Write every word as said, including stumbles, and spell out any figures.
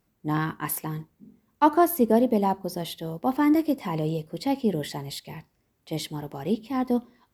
نه اصلاً. آکاش سیگاری به لب گذاشت و با فندک طلایی کوچکی روشنش کرد. چشما رو باریک کرد و